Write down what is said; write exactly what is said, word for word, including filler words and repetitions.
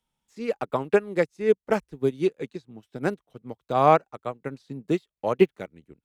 C A accountant گژھہِ پرٛٮ۪تھ ؤرۍ یہِ أکس مستند خۄد مۄختار اکاونٹنٹ سٕنٛدِ دٔسۍ آڈٹ کرنہٕ یُن۔